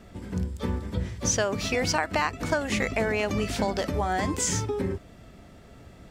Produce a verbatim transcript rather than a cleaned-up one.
So here's our back closure area. We fold it once,